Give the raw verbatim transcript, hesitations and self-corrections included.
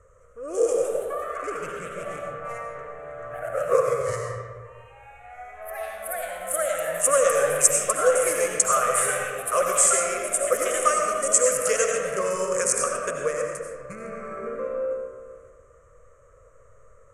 Friends, are you feeling tired, out of shape? Are you finding that your get up and go has gotten wet?